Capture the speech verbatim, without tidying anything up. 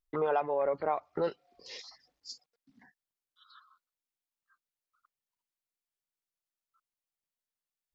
il mio lavoro, però non-